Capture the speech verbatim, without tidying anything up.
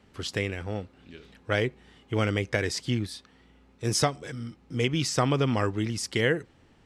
for staying at home, yeah. right? You want to make that excuse. And some, maybe some of them are really scared,